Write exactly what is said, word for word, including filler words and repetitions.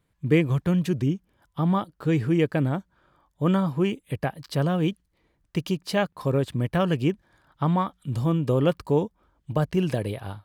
ᱵᱮᱼᱜᱷᱚᱴᱚᱱ ᱡᱩᱫᱤ ᱟᱢᱟᱜ ᱠᱟᱹᱭ ᱦᱩᱭ ᱟᱠᱟᱱᱟ, ᱚᱱᱟᱦᱩᱭ ᱮᱴᱟᱜ ᱪᱟᱞᱟᱣᱤᱡ ᱛᱤᱠᱤᱪᱪᱷᱟ ᱠᱷᱚᱨᱚᱪ ᱢᱮᱴᱟᱣ ᱞᱟᱹᱜᱤᱫ ᱟᱢᱟᱜ ᱫᱷᱚᱱ ᱫᱟᱹᱣᱞᱟᱹᱛ ᱠᱚ ᱵᱟᱹᱛᱤᱞ ᱫᱟᱲᱮᱭᱟᱜᱼᱟ ᱾